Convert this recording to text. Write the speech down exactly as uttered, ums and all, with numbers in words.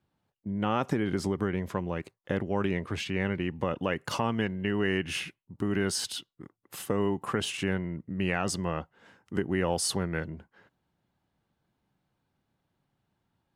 not that it is liberating from like Edwardian Christianity, but like common New Age Buddhist faux Christian miasma that we all swim in.